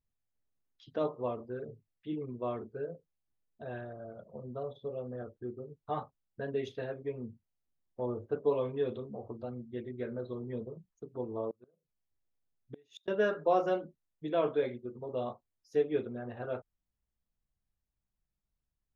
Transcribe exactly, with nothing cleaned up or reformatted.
Kitap vardı, film vardı. Ee, ondan sonra ne yapıyordum? Ha, ben de işte her gün o futbol oynuyordum. Okuldan gelir gelmez oynuyordum. Futbol vardı. İşte de bazen bilardoya gidiyordum. O da seviyordum yani her